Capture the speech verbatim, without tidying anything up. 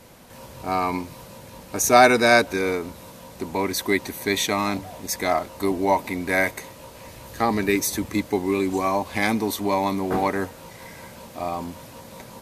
Um, aside of that, the, the boat is great to fish on. It's got good walking deck, accommodates two people really well, handles well on the water. Um,